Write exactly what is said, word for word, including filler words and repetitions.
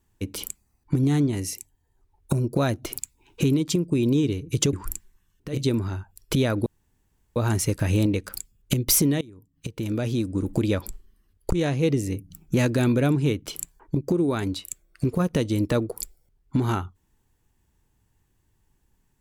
eti munyanyazi onkwate heine kinkwinire ekyo tajemuha tiyagwa hansi kahendeka empisi nayo etemba higuru kuryaho kuyaherize yagambira muheti mukuru wanje nkwata jentago muha